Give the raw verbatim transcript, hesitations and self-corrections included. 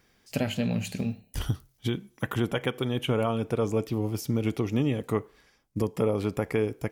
strašné monštrum. Že akože takéto niečo reálne teraz letí vo vesmíre, že to už není ako doteraz, že také, tak